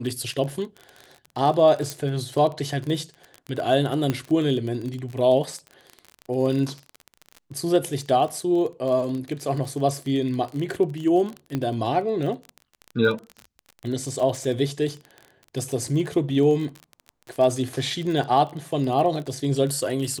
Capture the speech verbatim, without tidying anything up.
um dich zu stopfen, aber es versorgt dich halt nicht mit allen anderen Spurenelementen, die du brauchst. Und zusätzlich dazu ähm, gibt es auch noch sowas wie ein Ma- Mikrobiom in deinem Magen, ne? Ja. Und es ist auch sehr wichtig, dass das Mikrobiom quasi verschiedene Arten von Nahrung hat. Deswegen solltest du eigentlich so